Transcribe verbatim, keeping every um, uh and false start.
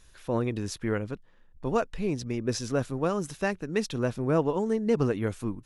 falling into the spirit of it. But what pains me, Missus Leffingwell, is the fact that Mister Leffingwell will only nibble at your food.